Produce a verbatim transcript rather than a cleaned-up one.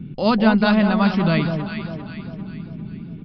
ਉਹ ਜਾਂਦਾ ਹੈ ਨਵਾਂ ਸ਼ੁਦਾਈ